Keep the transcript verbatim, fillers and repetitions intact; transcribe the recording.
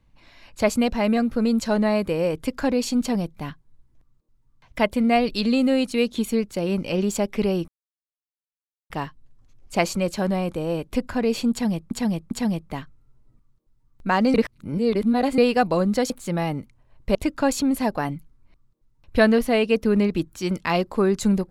자신의 발명품인 전화에 대해 특허를 신청했다. 같은 날 일리노이주의 기술자인 엘리샤 그레이가 자신의 전화에 대해 특허를 신청했다. 많은 마라스레이가 먼저 했지만 특허 심사관, 변호사에게 돈을 빚진 알코올 중독